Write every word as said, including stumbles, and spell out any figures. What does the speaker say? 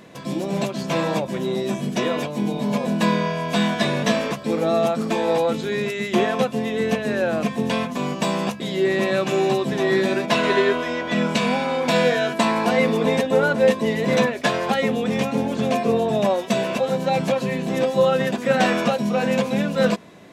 Но что бы ни сделал он, прохожие в ответ ему твердили: ты безумец, а ему не надо денег, а ему не нужен дом. Он так по жизни ловит кайф под проливным дождем.